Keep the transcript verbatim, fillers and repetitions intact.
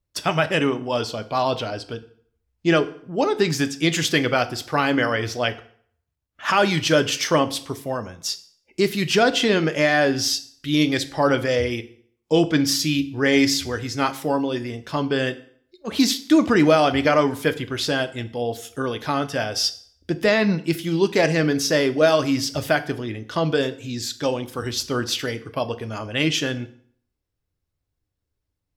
top of my head who it was, so I apologize. But, you know, one of the things that's interesting about this primary is like how you judge Trump's performance. If you judge him as being as part of a open seat race where he's not formally the incumbent, you know, he's doing pretty well. I mean, he got over fifty percent in both early contests. But then if you look at him and say, well, he's effectively an incumbent, he's going for his third straight Republican nomination,